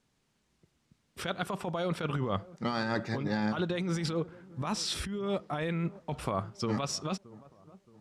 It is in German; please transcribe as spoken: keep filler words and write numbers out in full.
fährt einfach vorbei und fährt rüber. Oh, ja, okay, und ja. alle denken sich so, was für ein Opfer. So, was, was